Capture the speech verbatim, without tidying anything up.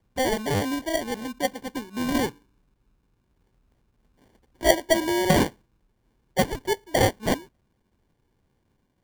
แต่แม่นี่แม่เห็นมันเป็นปกติดีแต่แต่แม่แต่ก็คิดแบบนั้น